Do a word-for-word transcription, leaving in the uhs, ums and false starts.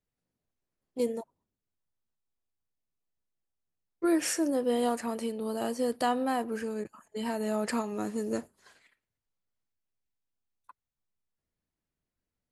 你呢？瑞士那边药厂挺多的，而且丹麦不是有一个很厉害的药厂吗？现在